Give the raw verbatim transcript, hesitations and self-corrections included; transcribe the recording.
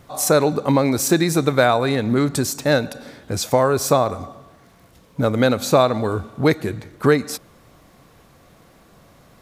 settled among the cities of the valley and moved his tent as far as Sodom. Now the men of Sodom were wicked, great